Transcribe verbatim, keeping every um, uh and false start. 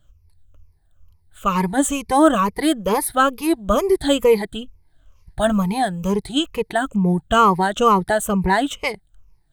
Pharmacy તો રાત્રે દસ વાગ્યે બંધ થઈ ગઈ હતી, પણ મને અંદરથી કેટલાક મોટા અવાજો આવતા સંભળાય છે.